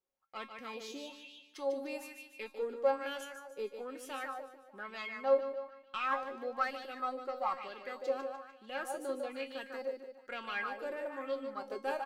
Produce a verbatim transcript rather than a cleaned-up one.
अठ्ठ्याऐंशी चोवीस एकोणपन्नास एकोणसाठ नव्याण्णव आठ मोबाईल क्रमांक वापरप्याच्या लस नोंदणी खातीर प्रमाणीकरण म्हणून मतदार